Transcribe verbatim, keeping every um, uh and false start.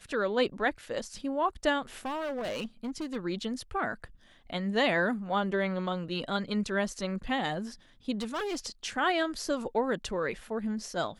After a late breakfast, he walked out far away into the Regent's Park, and there, wandering among the uninteresting paths, he devised triumphs of oratory for himself.